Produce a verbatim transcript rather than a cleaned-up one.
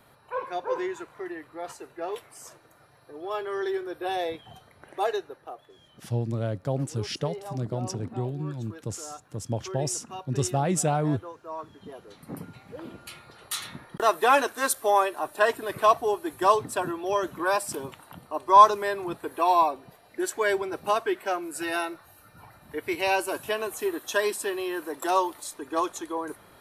A couple of these are pretty aggressive goats, and one early in the day butted the puppy. Von einer ganzen Stadt, von einer ganzen Region, und das, das macht Spaß. Und das weiss auch. What I've done at this point, I've taken a couple of the goats that are more aggressive. I've brought them in with the dog. This way, when the puppy comes in, if he has a tendency to chase any of the goats, the goats are going to